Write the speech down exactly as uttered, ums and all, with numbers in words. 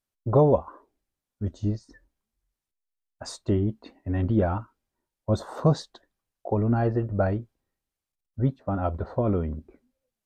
Goa, which is a state in India, was first colonized by which one of the following?